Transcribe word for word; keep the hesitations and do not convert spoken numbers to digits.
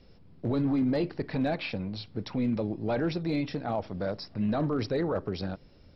When we make the connections between the letters of the ancient alphabets, the numbers they represent,